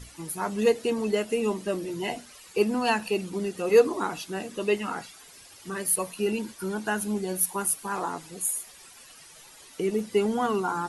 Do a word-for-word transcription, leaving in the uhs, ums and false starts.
sabe? Do jeito que tem mulher, tem homem também, né? Ele não é aquele bonitão, eu não acho, né? Eu também não acho. Mas só que ele encanta as mulheres com as palavras. Ele tem uma lábia.